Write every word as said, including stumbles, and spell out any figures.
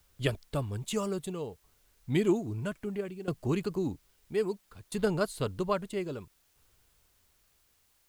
ఎంత మంచి ఆలోచనో! మీరు ఉన్నట్టుండి అడిగిన కోరికకు మేము ఖచ్చితంగా సర్దుబాటు చేయగలం.